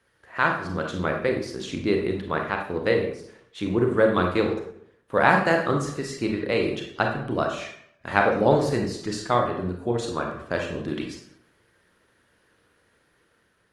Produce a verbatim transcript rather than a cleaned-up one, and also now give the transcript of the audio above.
half as much in my face as she did into my hatful of eggs, she would have read my guilt, for at that unsophisticated age I could blush, a habit long since discarded in the course of my professional duties.